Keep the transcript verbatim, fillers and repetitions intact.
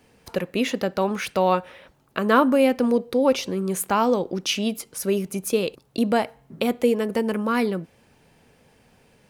Автор пишет о том, что она бы этому точно не стала учить своих детей, ибо это иногда нормально.